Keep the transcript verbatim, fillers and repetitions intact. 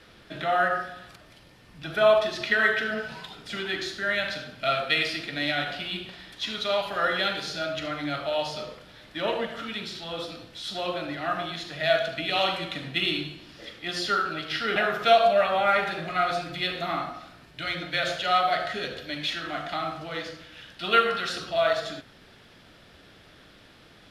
Guard developed his character through the experience of uh, BASIC and A I T. She was all for our youngest son joining up also. The old recruiting slogan the Army used to have, to be all you can be, is certainly true. I never felt more alive than when I was in Vietnam, doing the best job I could to make sure my convoys delivered their supplies to